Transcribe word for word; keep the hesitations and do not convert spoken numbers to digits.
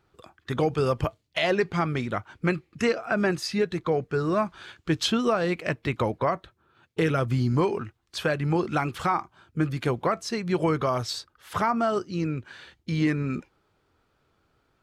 Det går bedre på alle parametre. Men det, at man siger, at det går bedre, betyder ikke, at det går godt, eller vi er i mål. Tværtimod langt fra. Men vi kan jo godt se, at vi rykker os fremad i en, i en